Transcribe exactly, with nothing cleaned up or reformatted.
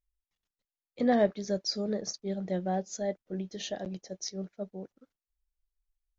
Innerhalb dieser Zone ist während der Wahlzeit politische Agitation verboten.